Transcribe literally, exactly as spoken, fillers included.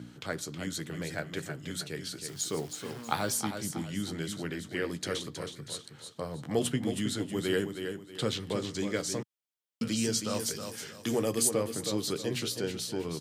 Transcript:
types of music and may have different use cases. And so I see people using this where they barely touch the buttons. Uh, most people use it where they're touching buttons. Then you got some and stuff and doing other stuff, and so it's an interesting sort of